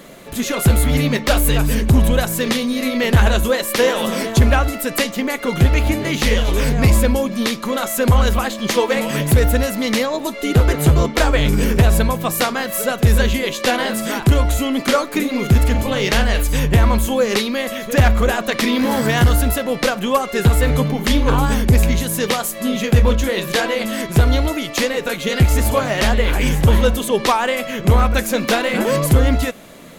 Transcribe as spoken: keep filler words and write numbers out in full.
Přišel jsem svými tasy, kultura se mění, rýmy nahrazuje styl. Čím dál více cítím, jako kdybych jindy žil. Nejsem módní ikona, jsem ale zvláštní člověk. Svět se nezměnil od té doby, co byl pravěk. Já jsem alfa samec a ty zažiješ tanec. Krok sun, krok, rýmu, vždycky plej ranec. Já mám svoje rýmy, ty akorát tak rýmu. Já nosím sebou pravdu a ty zase jen kopu výmluv. Myslíš, že jsi vlastní, že vybočuješ z řady. Za mě mluví činy, takže nech si svoje rady. Tohle tu jsou páry, no a tak jsem tady. Stojím ti